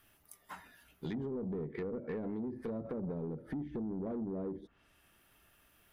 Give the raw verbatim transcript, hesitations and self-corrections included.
L'isola Baker è amministrata dal Fish and Wildlife